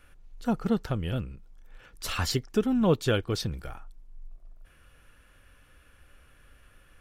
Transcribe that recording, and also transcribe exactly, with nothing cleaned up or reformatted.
자, 그렇다면 자식들은 어찌할 것인가?